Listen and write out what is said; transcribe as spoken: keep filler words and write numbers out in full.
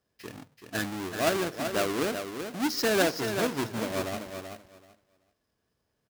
Ad nuɣal ad d-tawiḍ mi s ara tezhiḍ di tmeɣra.